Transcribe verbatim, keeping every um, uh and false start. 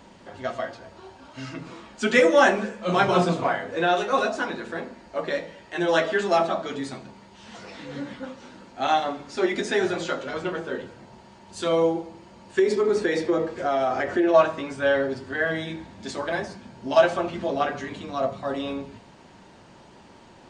He got fired today. So day one, my boss was fired. And I was like, oh, that sounded different. Okay. And they're like, here's a laptop, go do something. Um, so you could say it was unstructured. I was number thirty. So Facebook was Facebook. Uh, I created a lot of things there. It was very disorganized. A lot of fun people, a lot of drinking, a lot of partying.